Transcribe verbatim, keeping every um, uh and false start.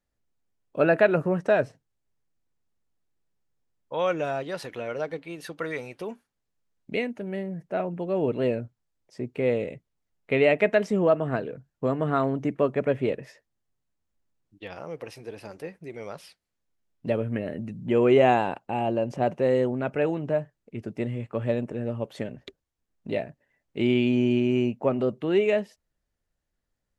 Hola Carlos, ¿cómo estás? Hola, Joseph, la verdad que aquí súper bien. ¿Y tú? Bien, también estaba un poco aburrido. Así que quería, ¿qué tal si jugamos algo? Jugamos a un tipo que prefieres. Ya, me parece interesante. Dime más. Ya, pues mira, yo yo voy a, a lanzarte una pregunta y tú tienes que escoger entre dos opciones. Ya. Y cuando tú digas,